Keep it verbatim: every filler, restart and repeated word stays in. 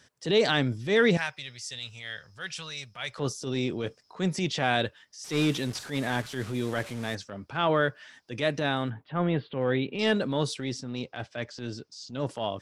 Today, I'm very happy to be sitting here virtually, bi-coastally, with Quincy Chad, stage and screen actor who you'll recognize from Power, The Get Down, Tell Me a Story, and most recently, F X's Snowfall.